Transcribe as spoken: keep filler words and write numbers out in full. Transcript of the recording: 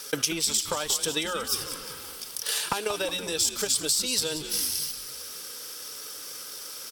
of Jesus Christ to the earth. I know that in this Christmas season,